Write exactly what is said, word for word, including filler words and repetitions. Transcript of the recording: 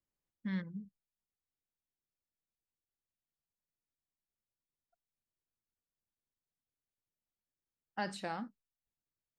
हम्म। अच्छा।